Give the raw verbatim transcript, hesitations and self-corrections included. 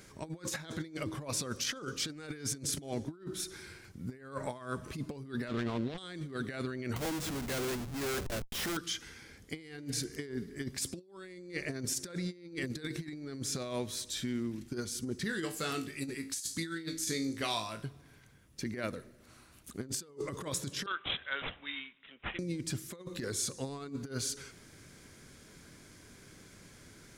on what's happening across our church, and that is in small groups. There are people who are gathering online, who are gathering in homes, who are gathering here at church, and exploring and studying and dedicating themselves to this material found in experiencing God together. And so across the church, as we continue to focus on this